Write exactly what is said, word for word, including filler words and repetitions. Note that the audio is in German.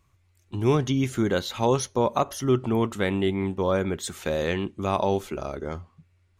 Nur die für das Hausbau absolut notwendigen Bäume zu fällen, war Auflage.